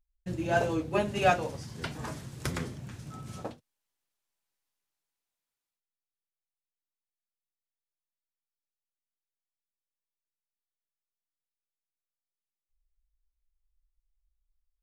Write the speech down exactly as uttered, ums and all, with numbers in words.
el día de hoy. Buen día a todos.